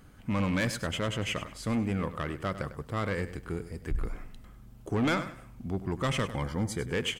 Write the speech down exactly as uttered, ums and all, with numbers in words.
Mă numesc așa și așa, sunt din localitatea cutare, etc, et cetera. Culmea, buclucașa conjuncție, deci,